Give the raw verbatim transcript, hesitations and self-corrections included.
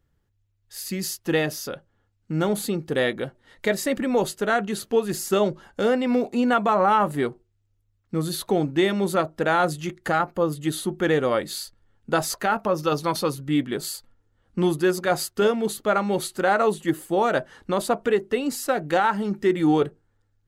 Se estressa, não se entrega, quer sempre mostrar disposição, ânimo inabalável. Nos escondemos atrás de capas de super-heróis, das capas das nossas Bíblias. Nos desgastamos para mostrar aos de fora nossa pretensa garra interior.